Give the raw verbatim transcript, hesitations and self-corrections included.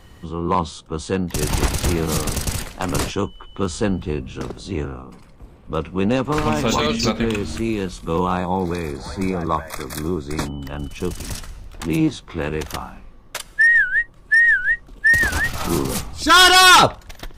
a loss percentage of zero and a choke percentage of zero. But whenever I watch to play C S G O, I always see a lot of losing and choking. Please clarify. Shut up!